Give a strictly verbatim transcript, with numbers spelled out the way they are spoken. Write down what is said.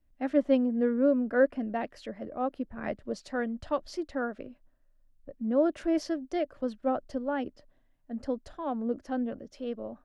Everything in the room Girk and Baxter had occupied was turned topsy-turvy, but no trace of Dick was brought to light until Tom looked under the table.